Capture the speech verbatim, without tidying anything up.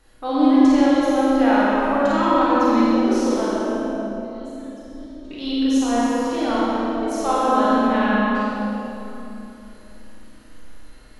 Only the tail was left out, for Tom wanted to make a whistle out of it. To eat besides the tail, his father let him have it.